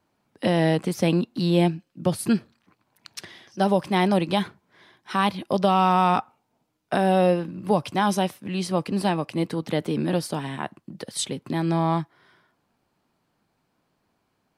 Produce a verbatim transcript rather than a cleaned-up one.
uh, til seng i Boston. Da våkner jeg i Norge, her, og da uh, våkner jeg, altså jeg er lysvåken, så er jeg våken i to-tre timer, og så er jeg dødssliten igjen, og